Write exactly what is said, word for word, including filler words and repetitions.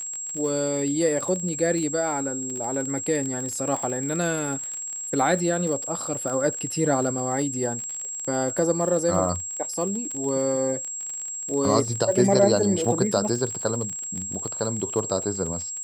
وياخدني جري بقى على ال- على المكان يعني الصراحة، لأن أنا في العادي يعني بتأخر في أوقات كتيرة على مواعيدي يعني. فكذا مرة زي ما بقولك اه يحصل لي و... انا قصدي وكذا مرة تعتذر، أنزل يعني من مش ممكن الأتوبيس مثلا. تعتذر تكلم، ممكن تكلم الدكتور تعتذر مثلا.